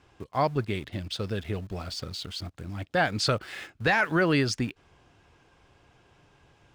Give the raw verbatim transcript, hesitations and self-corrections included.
obligate him so that he'll bless us or something like that. And so that really is the